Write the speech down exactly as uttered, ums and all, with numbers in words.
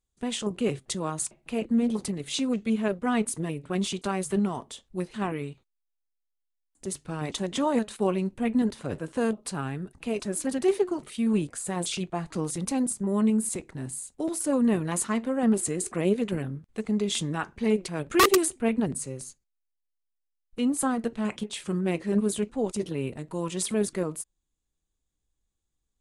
special gift to ask Kate Middleton if she would be her bridesmaid when she ties the knot with Harry. Despite her joy at falling pregnant for the third time, Kate has had a difficult few weeks as she battles intense morning sickness, also known as hyperemesis gravidarum, the condition that plagued her previous pregnancies. Inside the package from Meghan was reportedly a gorgeous rose gold